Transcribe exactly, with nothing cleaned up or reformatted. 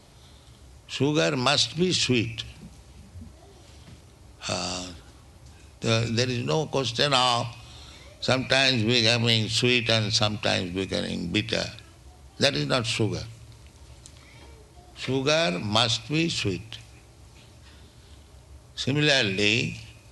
Sugar must be sweet. Uh, the, there is no question of sometimes becoming sweet and sometimes becoming bitter. That is not sugar. Sugar must be sweet. Similarly,